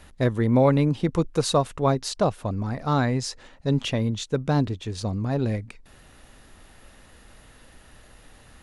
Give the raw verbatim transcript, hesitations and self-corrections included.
Every morning he put the soft white stuff on my eyes and changed the bandages on my leg.